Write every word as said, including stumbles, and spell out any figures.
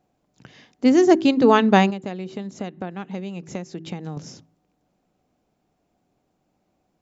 This is akin to one buying a television set but not having access to channels.